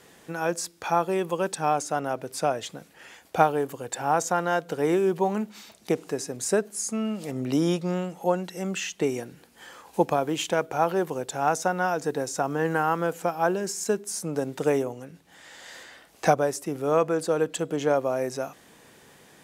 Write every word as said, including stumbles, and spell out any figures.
als Parivritasana bezeichnen. Parivritasana Drehübungen gibt es im Sitzen, im Liegen und im Stehen. Upavishta Parivritasana, also der Sammelname für alle sitzenden Drehungen. Dabei ist die Wirbelsäule typischerweise